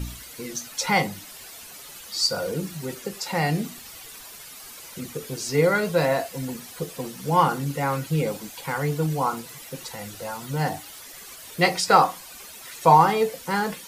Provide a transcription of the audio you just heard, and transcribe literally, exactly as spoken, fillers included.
is ten. So with the ten, we put the zero there and we put the one down here. We carry the one of the ten down there. Next up, five and